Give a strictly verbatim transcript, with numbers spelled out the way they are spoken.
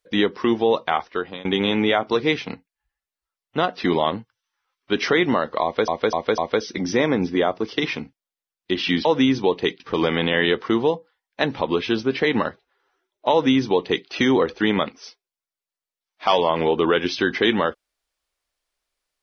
the approval after handing in the application. Not too long, the trademark office, office, office, office examines the application, issues all these will take preliminary approval, and publishes the trademark. All these will take two or three months. How long will the registered trademark